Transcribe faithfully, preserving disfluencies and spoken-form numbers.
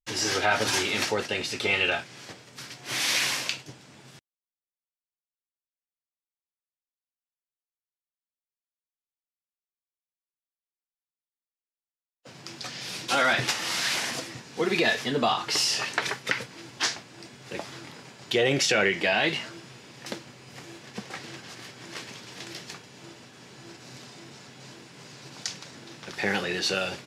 This is what happens when you import things to Canada. All right, what do we got in the box? The Getting Started Guide. Apparently there's a